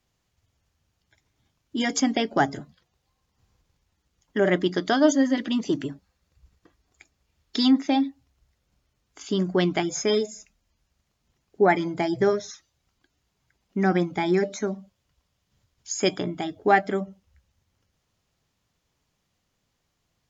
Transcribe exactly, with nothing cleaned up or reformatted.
y ochenta y cuatro. Lo repito todos desde el principio. quince, cincuenta y seis, cuarenta y dos, noventa y ocho, setenta y cuatro,